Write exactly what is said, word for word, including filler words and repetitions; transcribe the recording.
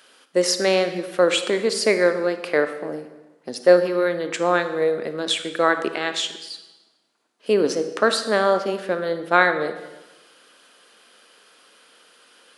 This man, who first threw his cigarette away carefully, as though he were in the drawing room and must regard the ashes. He was a personality from an environment